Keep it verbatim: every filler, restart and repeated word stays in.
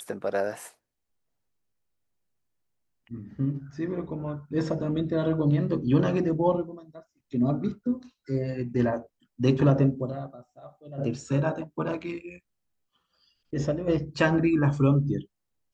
temporadas. Ujú. Sí, pero como esa también te la recomiendo. Y una que te puedo recomendar, si es que no has visto, eh, de la, de hecho la temporada pasada fue la tercera temporada que, que salió, es Shangri-La Frontier.